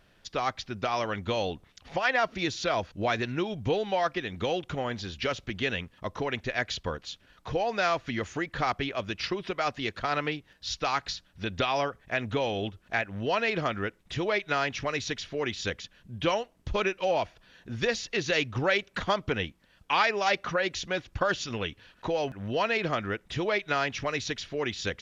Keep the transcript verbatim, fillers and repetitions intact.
Stocks, the dollar, and gold. Find out for yourself why the new bull market in gold coins is just beginning, according to experts. Call now for your free copy of The Truth About the Economy, Stocks, the Dollar, and Gold at one eight hundred two eight nine two six four six. Don't put it off. This is a great company. I like Craig Smith personally. Call one eight hundred two eight nine two six four six.